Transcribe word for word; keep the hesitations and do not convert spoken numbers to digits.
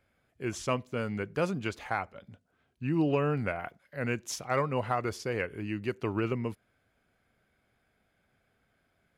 is something that doesn't just happen. You learn that, and it's, I don't know how to say it. You get the rhythm of